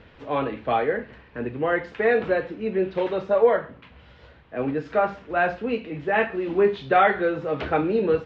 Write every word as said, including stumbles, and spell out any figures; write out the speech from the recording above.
on a fire, and the Gemara expands that to even Todas Ha'or. And we discussed last week exactly which dargas of Chamimus